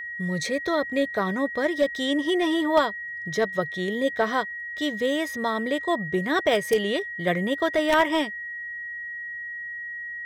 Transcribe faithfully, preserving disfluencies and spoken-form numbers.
मुझे तो अपने कानों पर यकीन ही नहीं हुआ जब वकील ने कहा कि वे इस मामले को बिना पैसे लिए लड़ने को तैयार हैं।